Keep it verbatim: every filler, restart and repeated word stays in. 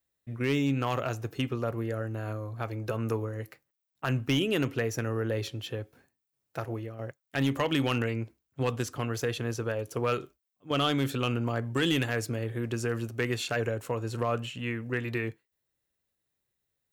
agree, not as the people that we are now, having done the work and being in a place in a relationship that we are. And you're probably wondering what this conversation is about. So, well, when I moved to London, my brilliant housemate, who deserves the biggest shout out for this, Rog, you really do,